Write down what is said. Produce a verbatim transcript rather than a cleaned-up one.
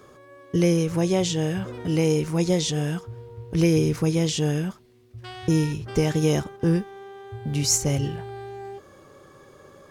les voyageurs, les voyageurs, les voyageurs, et derrière eux, du sel.